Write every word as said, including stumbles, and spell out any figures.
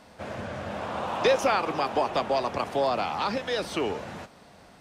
Desarma, bota a bola para fora. Arremesso.